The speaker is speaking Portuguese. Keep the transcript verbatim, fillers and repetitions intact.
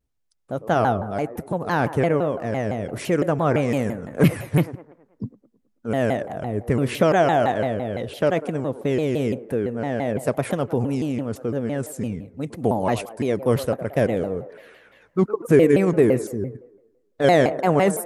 Total. Aí tu com... Ah, quero é, é, o cheiro da morena. É, é, tem um chora, é, é, chora aqui no meu peito, é, se apaixona por mim, umas coisas bem assim. Muito bom, acho que tu ia gostar pra caramba. Nunca sei nenhum desse. É, é um